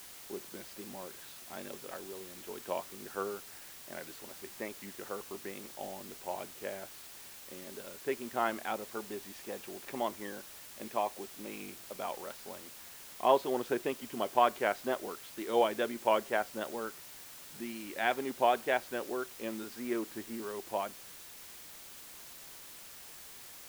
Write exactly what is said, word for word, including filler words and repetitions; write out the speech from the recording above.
with Misty Marks. I know that I really enjoyed talking to her, and I just want to say thank you to her for being on the podcast and uh, taking time out of her busy schedule to come on here and talk with me about wrestling. I also want to say thank you to my podcast networks, the O I W Podcast Network, the Avenue Podcast Network, and the Zio to Hero Pod.